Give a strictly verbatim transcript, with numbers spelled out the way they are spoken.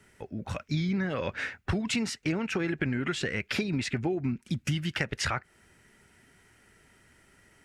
og Ukraine og Putins eventuelle benyttelse af kemiske våben i de, vi kan betragte